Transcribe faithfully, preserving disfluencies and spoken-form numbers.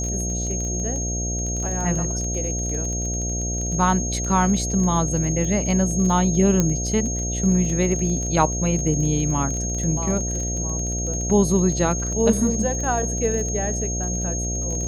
eşsiz bir şekilde ayarlamak Evet. gerekiyor. Ben çıkarmıştım malzemeleri. En azından yarın için şu mücveri bir yapmayı deneyeyim artık. Çünkü Mantıklı mantıklı. bozulacak. Bozulacak artık, evet, gerçekten kaç gün oldu